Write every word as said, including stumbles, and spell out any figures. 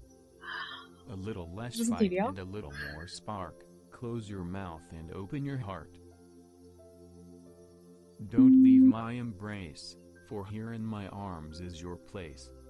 A little less fight and a little more spark. Close your mouth and open your heart. Don't leave my embrace, for here in my arms is your place.